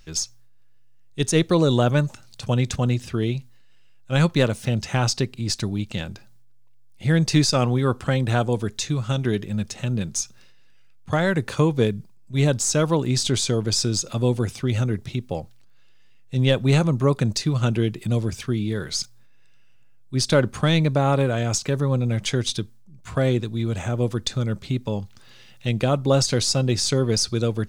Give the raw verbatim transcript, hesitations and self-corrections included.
It's April eleventh, twenty twenty-three, and I hope you had a fantastic Easter weekend. Here in Tucson, we were praying to have over two hundred in attendance. Prior to COVID, we had several Easter services of over three hundred people, and yet we haven't broken two hundred in over three years. We started praying about it. I asked everyone in our church to pray that we would have over two hundred people, and God blessed our Sunday service with over